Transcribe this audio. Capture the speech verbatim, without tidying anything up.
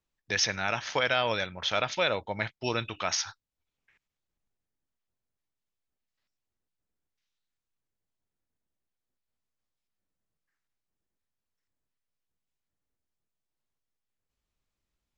de cenar afuera o de almorzar afuera o comes puro en tu casa?